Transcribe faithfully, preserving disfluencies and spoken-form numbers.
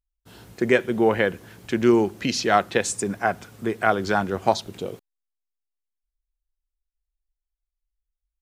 to get the go-ahead to do P C R testing at the Alexandria Hospital.